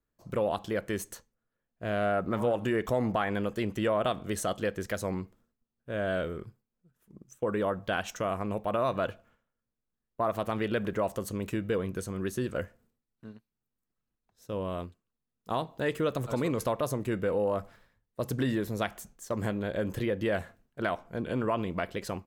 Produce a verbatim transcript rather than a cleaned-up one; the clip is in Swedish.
bra atletiskt. Eh, men ja. valde ju i combinen att inte göra vissa atletiska som eh, forty yard dash tror jag han hoppade över. Bara för att han ville bli draftad som en Q B och inte som en receiver. Mm. Så ja, det är kul att han får komma in och starta som Q B. Och fast det blir ju som sagt som en, en tredje, eller ja, en, en running back liksom.